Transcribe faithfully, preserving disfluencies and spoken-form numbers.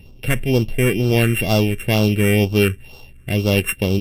couple important ones I will try and go over as I explain